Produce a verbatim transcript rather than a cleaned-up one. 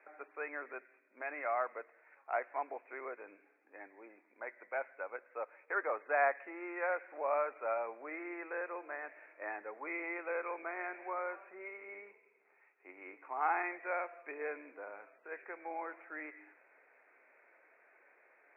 the singer that many are, but I fumble through it and, and we make the best of it. So here we go. Zacchaeus was a wee little man, and a wee little man was he. He climbed up in the sycamore tree.